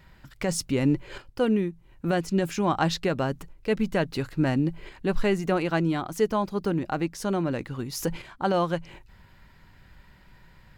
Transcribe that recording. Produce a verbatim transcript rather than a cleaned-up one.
caspienne, tenu vingt-neuf juin à Ashgabat, capitale turkmène. Le président iranien s'est entretenu avec son homologue russe. Alors,